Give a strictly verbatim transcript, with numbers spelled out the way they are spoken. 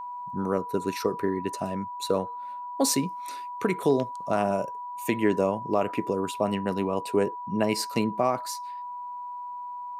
in a relatively short period of time. So we'll see. Pretty cool uh, figure, though. A lot of people are responding really well to it. Nice, clean box.